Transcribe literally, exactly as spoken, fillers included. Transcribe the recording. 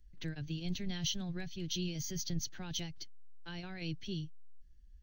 Director of the International Refugee Assistance Project, I R A P,